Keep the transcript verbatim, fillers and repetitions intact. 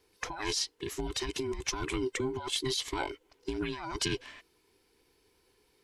twice before taking my children to watch this film. In reality,